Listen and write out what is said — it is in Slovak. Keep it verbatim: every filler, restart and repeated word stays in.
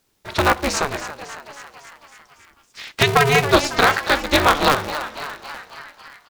Je to napísané. Keď má niekto strach, tak kde má hlavne?